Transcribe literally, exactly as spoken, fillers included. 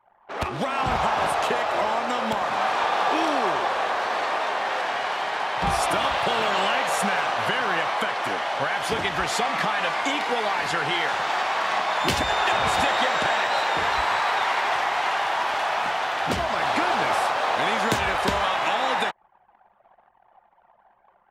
Roundhouse kick on the mark. Ooh. Stump puller leg snap. Very effective. Perhaps looking for some kind of equalizer here. Kendo stick impact. Oh, my goodness. And he's ready to throw out all the...